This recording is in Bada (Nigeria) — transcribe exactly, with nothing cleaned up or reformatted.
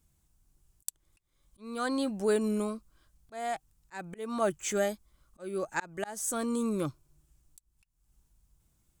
Nyo bueno kpe ablɛ mɔ́chyɔɛ ɔyɔ abla sɔ́n nyo.